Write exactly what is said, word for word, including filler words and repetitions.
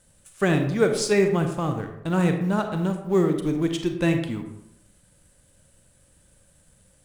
Friend, you have saved my father, and I have not enough words with which to thank you.